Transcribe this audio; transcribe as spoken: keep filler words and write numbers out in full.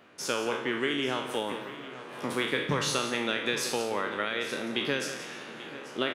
So what would be really helpful if we could push something like this forward, right? And because like